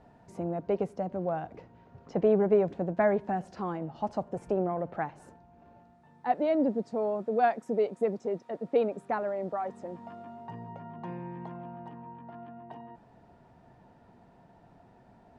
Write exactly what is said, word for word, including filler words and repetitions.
Their biggest ever work, to be revealed for the very first time, hot off the steamroller press. At the end of the tour, the works will be exhibited at the Phoenix Gallery in Brighton.